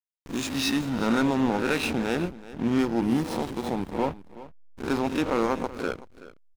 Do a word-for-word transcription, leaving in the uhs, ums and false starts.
Jusqu'ici, un amendement rédactionnel, numéro mille cent soixante-trois, présenté par le rapporteur.